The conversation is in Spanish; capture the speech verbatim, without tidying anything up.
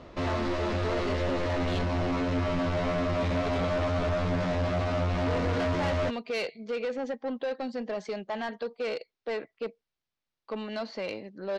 a un punto de desdoblamiento. ¿Sabes? Como que llegues a ese punto de concentración tan alto que, que como no sé, lo